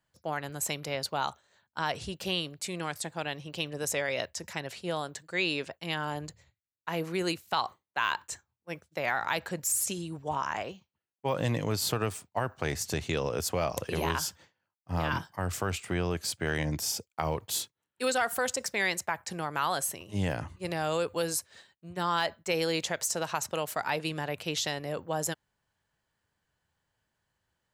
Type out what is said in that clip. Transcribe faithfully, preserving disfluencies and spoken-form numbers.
born in the same day as well. Uh, he came to North Dakota and he came to this area to kind of heal and to grieve. And I really felt that like there, I could see why. Well, and it was sort of our place to heal as well. It yeah. was um, yeah. our first real experience out. It was our first experience back to normalcy. Yeah. You know, it was not daily trips to the hospital for I V medication. It wasn't